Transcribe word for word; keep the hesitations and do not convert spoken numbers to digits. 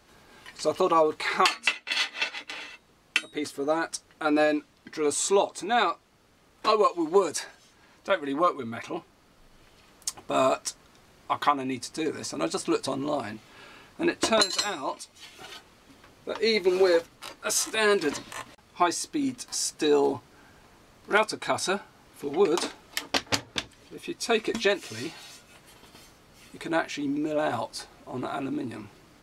So I thought I would cut a piece for that and then drill a slot. Now, I work with wood, don't really work with metal, but I kind of need to do this, and I just looked online, and it turns out that even with a standard high-speed steel router cutter for wood, if you take it gently, you can actually mill out on aluminium.